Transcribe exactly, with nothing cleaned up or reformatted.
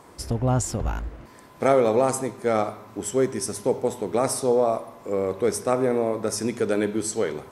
sto glasova. Pravila vlasnika usvojiti sa sto posto glasova, to je stavljeno da se nikada ne bi usvojila.